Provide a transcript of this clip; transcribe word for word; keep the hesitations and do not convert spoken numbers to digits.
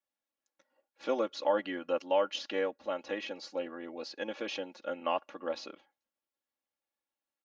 Phillips argued that large-scale plantation slavery was inefficient and not progressive.